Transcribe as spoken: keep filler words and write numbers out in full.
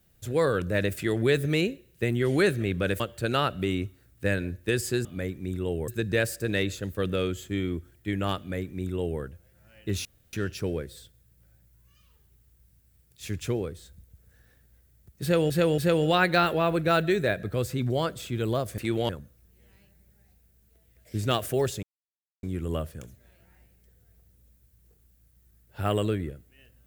word that if you're with me, then you're with me. But if you want to not be, then this is make me Lord. The destination for those who do not make me Lord. It's your choice. It's your choice. You say, well, say, well, say, well, why God? Why would God do that? Because He wants you to love Him. If you want Him, He's not forcing you to love Him. Hallelujah.